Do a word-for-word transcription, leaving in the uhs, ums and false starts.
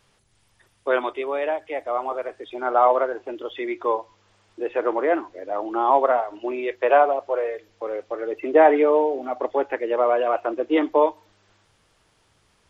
Pues el motivo era que acabamos de recepcionar la obra del Centro Cívico de Cerro Moriano, que era una obra muy esperada por el, por el, por el vecindario, una propuesta que llevaba ya bastante tiempo,